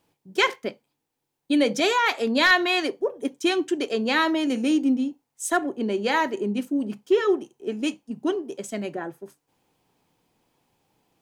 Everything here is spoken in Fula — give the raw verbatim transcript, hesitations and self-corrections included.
Gerte ina jeyaa e nyaameele ɓurɗe teeŋtude e nyaameele leydi ndi sabu ina yahda e ndefuuji keewɗi e leƴƴi gonɗi e Sénégal fof.